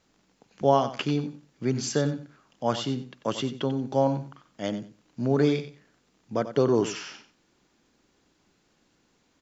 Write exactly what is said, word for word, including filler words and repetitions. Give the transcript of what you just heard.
Phua Kin Vincent Hoisington and Murray Buttrose